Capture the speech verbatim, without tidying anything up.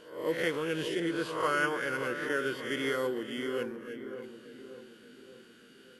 Okay, we're going to send you this file, and I'm going to share this video with you and, and